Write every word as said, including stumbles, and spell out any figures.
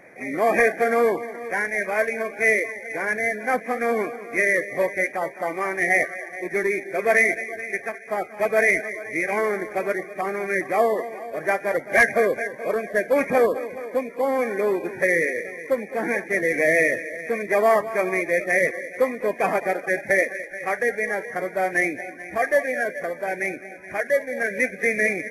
नोहे सुनो, गाने वालियों के गाने न सुनो, ये धोखे का सामान है। उजड़ी कब्रें, शिकस्ता कब्रें, वीरान कब्रिस्तानों में जाओ और जाकर बैठो और उनसे पूछो तुम कौन लोग थे, तुम कहाँ चले गए, तुम जवाब क्यों नहीं देते। तुम तो कहा करते थे साढ़े बिना सरदा नहीं, साढ़े बिना सरदा नहीं, साढ़े बिना निभदी नहीं।